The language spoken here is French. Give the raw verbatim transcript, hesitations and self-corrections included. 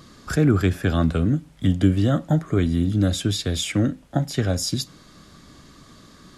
Après le référendum, il devient employé d'une association antiraciste.